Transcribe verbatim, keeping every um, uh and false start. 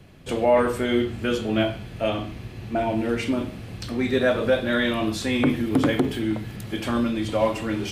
To water, food, visible net, uh, malnourishment. We did have a veterinarian on the scene who was able to determine these dogs were in distress.